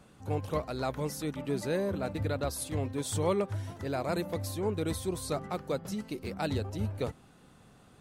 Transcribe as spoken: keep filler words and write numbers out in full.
contre l'avancée du désert, la dégradation des sols et la raréfaction des ressources aquatiques et halieutiques.